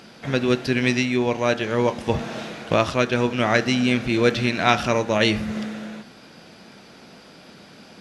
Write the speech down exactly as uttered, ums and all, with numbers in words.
أحمد والترمذي والراجع وقفه، وأخرجه ابن عدي في وجه آخر ضعيف.